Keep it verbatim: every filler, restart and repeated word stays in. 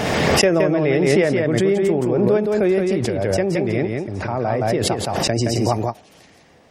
现在我们连线美国之音驻伦敦特约记者江静林，请他来介绍详细情况。